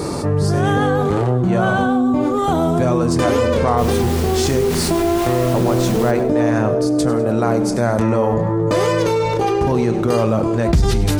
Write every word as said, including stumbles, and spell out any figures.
I'm saying, yo, fellas having problems with the chicks. I want you right now to turn the lights down low. Pull your girl up next to you.